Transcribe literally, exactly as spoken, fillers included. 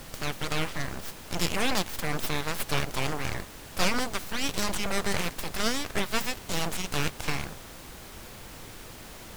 The Ioniq phone service dot done well. Download the free Angie mobile app today or visit Angie dot com.